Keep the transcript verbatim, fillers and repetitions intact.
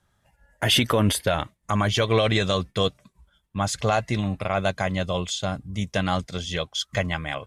Així consta, a major glòria del tot mesclat i l'honrada canya dolça, dita en altres llocs canyamel.